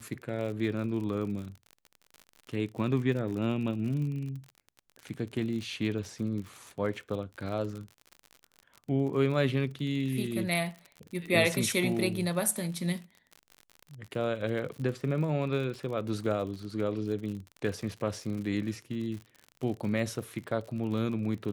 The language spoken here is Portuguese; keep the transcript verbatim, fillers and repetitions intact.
ficar virando lama. Que aí quando vira lama, hum, fica aquele cheiro assim forte pela casa. O, eu imagino que. Fica, né? E o pior é que assim, o cheiro tipo, impregna bastante, né? Aquela, é, deve ser a mesma onda, sei lá, dos galos. Os galos devem ter assim um espacinho deles que, pô, começa a ficar acumulando muito